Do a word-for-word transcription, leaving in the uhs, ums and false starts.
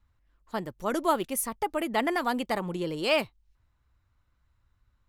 அந்த படுபாவிக்கு சட்டப்படி தண்டன வாங்கித் தர முடியலையே.